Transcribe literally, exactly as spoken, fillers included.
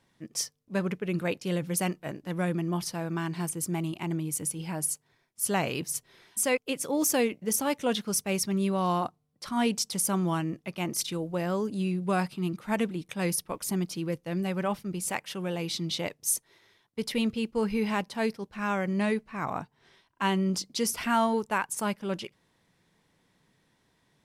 there would have been a great deal of resentment. The Roman motto, a man has as many enemies as he has slaves. So it's also the psychological space when you are tied to someone against your will. You work in incredibly close proximity with them. They would often be sexual relationships between people who had total power and no power, and just how that psychological